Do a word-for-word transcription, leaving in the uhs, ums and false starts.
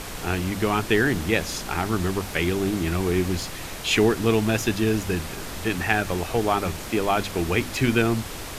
Uh, you go out there and yes, I remember failing. You know, it was short little messages that didn't have a whole lot of theological weight to them.